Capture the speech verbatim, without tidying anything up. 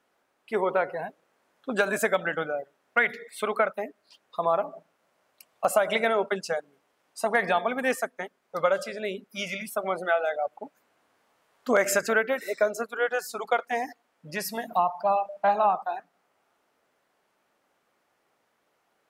कि होता क्या है, तो जल्दी से कंप्लीट हो जाएगा। राइट, शुरू करते हैं हमारा असाइक्लिक एंड ओपन चेन में। सबका एग्जाम्पल भी दे सकते हैं, कोई बड़ा चीज़ नहीं, ईजिली समझ में आ जाएगा आपको। तो एक सैचुरेटेड एक अनसैचुरेटेड शुरू करते हैं, जिसमें आपका पहला आता है